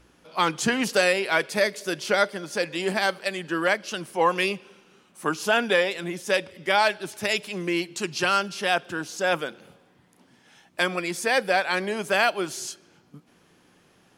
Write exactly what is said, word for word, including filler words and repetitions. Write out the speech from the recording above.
On Tuesday, I texted Chuck and said, do you have any direction for me for Sunday? And he said, God is taking me to John chapter seven. And when he said that, I knew that was